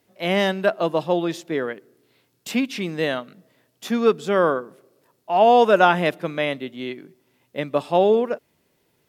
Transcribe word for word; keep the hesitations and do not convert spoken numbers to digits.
and of the Holy Spirit, teaching them to observe all that I have commanded you. And behold,